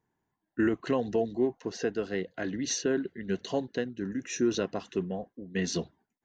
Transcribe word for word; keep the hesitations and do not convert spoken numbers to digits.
Le clan Bongo posséderait à lui seul une trentaine de luxueux appartements ou maisons.